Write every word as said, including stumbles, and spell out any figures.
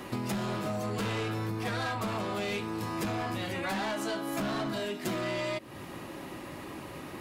Come awake, come awake, come and rise up from the grave.